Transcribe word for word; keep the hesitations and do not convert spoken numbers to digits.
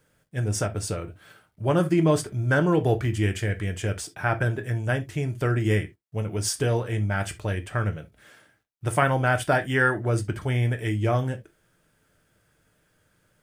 in this episode. One of the most memorable P G A Championships happened in nineteen thirty-eight, when it was still a match play tournament. The final match that year was between a young